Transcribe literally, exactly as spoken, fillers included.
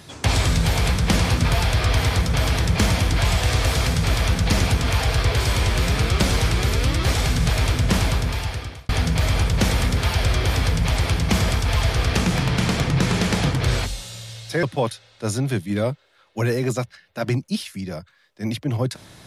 Teleport, da sind wir wieder. Oder eher gesagt, da bin ich wieder. Denn ich bin heute